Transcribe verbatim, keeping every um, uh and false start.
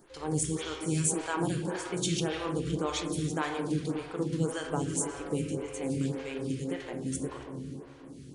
Poštovani slušalci, ja sam Tamara Krstić i želim vam dobrodošlicu u izdanje kulturnih krugova za dvadeset peti decembar dve hiljade petnaeste godine.